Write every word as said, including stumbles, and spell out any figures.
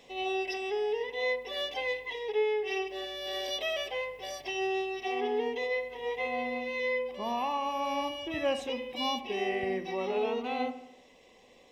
Campé, laisse camper, voilà la main.